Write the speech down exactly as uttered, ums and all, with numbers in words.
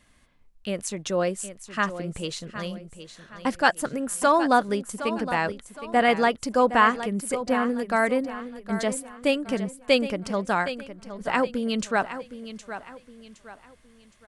answered Joyce, answered half Joyce, impatiently. Half impatiently. I've got something so lovely to think about that I'd like to go back and sit down in the garden and just think and think until dark, without being interrupted.